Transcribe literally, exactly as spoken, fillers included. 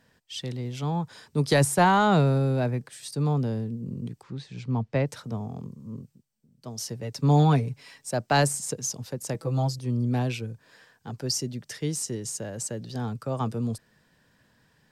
chez les gens. Donc il y a ça, euh, avec justement, de, du coup, je m'empêtre dans, dans ces vêtements et ça passe, ça, en fait, ça commence d'une image un peu séductrice et ça, ça devient un corps un peu monstrueux.